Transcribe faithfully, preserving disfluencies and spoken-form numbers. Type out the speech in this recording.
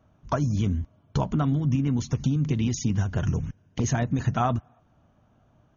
क़य्यिम, तो अपना मुंह दीन मुस्तकीम के लिए सीधा कर लो। इस आयत में खिताब